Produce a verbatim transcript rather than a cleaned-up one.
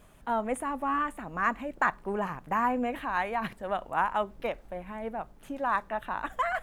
เออไม่ทราบว่าสามารถให้ตัดกุหลาบได้ไหมคะอยากจะแบบว่าเอาเก็บไปให้แบบที่รักอะค่ะ